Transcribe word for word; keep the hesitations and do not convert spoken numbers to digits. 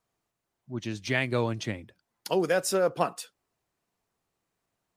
which is Django Unchained. Oh, that's a punt.